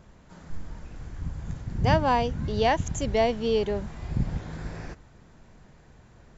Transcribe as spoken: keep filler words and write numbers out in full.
давай я в тебя верю